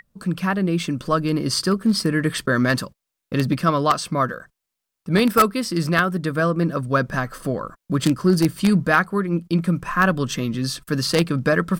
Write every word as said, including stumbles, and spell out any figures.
concatenation plugin is still considered experimental. It has become a lot smarter. The main focus is now the development of Webpack four, which includes a few backward and incompatible changes for the sake of better performance